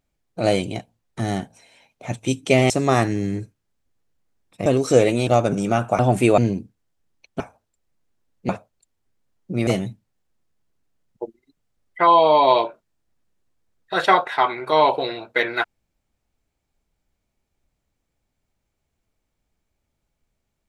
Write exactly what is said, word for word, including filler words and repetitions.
อะไรอย่างเงี้ยอ่าผัดพริกแกงสมันใครรู้เคยอะไรเงี้ยรอบแบบนี้มากกว่าแล้วของฟิวอะอืมแบบมีเด่นไหมผมชอบถ้าชอบทำก็คงเป็น